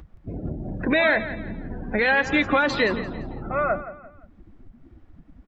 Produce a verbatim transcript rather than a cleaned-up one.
Come here. I gotta ask you a question. Huh?